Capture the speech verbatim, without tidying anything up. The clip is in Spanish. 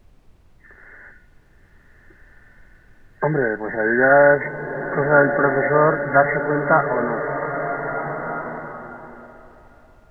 Hombre, pues ahí ya es cosa del profesor darse cuenta o no.